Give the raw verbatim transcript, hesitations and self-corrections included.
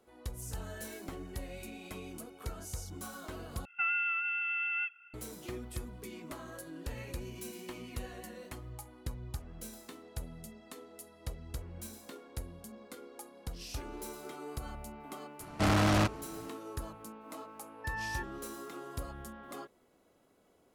Sign your name across my heart. You to be my lady. Shoo up, up, shoo up, up, shoo up, up.